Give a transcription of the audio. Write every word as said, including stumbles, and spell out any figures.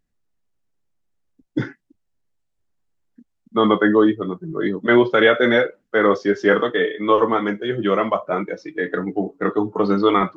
No, no tengo hijos, no tengo hijos. Me gustaría tener, pero sí es cierto que normalmente ellos lloran bastante, así que creo, creo que es un proceso natural